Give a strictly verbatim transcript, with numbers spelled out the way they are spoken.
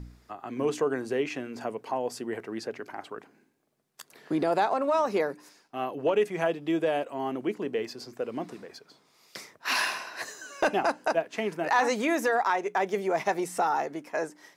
Uh, most organizations have a policy where you have to reset your password. We know that one well here. Uh, what if you had to do that on a weekly basis instead of a monthly basis? Now, that changed that. As a user, I, I give you a heavy sigh because